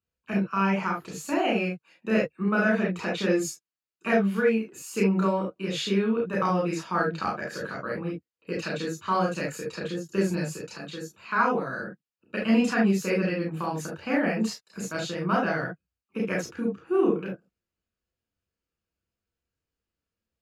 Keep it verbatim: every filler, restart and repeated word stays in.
And I have to say that motherhood touches every single issue that all of these hard topics are covering. We, it touches politics, it touches business, it touches power. But anytime you say that it involves a parent, especially a mother, it gets poo-pooed.